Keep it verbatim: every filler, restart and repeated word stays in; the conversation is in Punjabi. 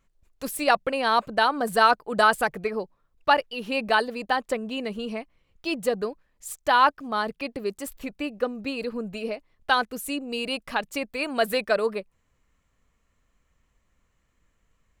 ਤੁਸੀਂ ਆਪਣੇ ਆਪ ਦਾ ਮਜ਼ਾਕ ਉਡਾ ਸਕਦੇ ਹੋ ਪਰ ਇਹ ਗੱਲ ਵੀ ਤਾਂ ਚੰਗੀ ਨਹੀਂ ਹੈ ਕੀ ਜਦੋਂ ਸਟਾਕ ਮਾਰਕੀਟ ਵਿੱਚ ਸਥਿਤੀ ਗੰਭੀਰ ਹੁੰਦੀ ਹੈ ਤਾਂ ਤੁਸੀਂ ਮੇਰੇ ਖ਼ਰਚੇ 'ਤੇ ਮਜ਼ੇ ਕਰੋਗੇ।